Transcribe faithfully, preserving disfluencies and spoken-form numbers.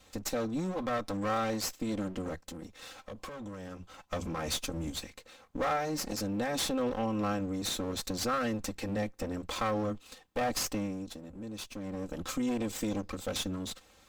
to tell you about the RISE Theater Directory, a program of Maestro Music. RISE is a national online resource designed to connect and empower backstage and administrative and creative theater professionals